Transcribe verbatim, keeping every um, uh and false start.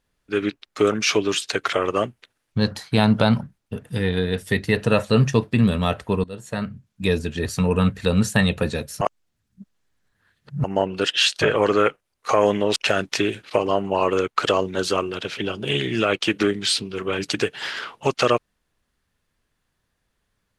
de bir görmüş oluruz tekrardan. Evet yani ben e, Fethiye taraflarını çok bilmiyorum. Artık oraları sen gezdireceksin. Oranın planını sen yapacaksın. Tamamdır, işte orada Kaunos kenti falan vardı, kral mezarları falan. E, İlla ki duymuşsundur belki de. O taraf